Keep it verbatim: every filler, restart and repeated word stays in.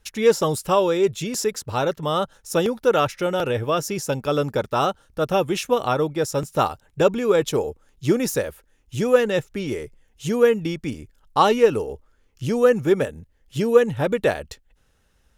રાષ્ટ્રીય સંસ્થાઓએ G six ભારતમાં સંયુક્ત રાષ્ટ્રના રહેવાસી સંકલનકર્તા તથા વિશ્વ આરોગ્ય સંસ્થા WHO, UNICEF, UNFPA, UNDP, આઈએલઓ, UN women, UN habitat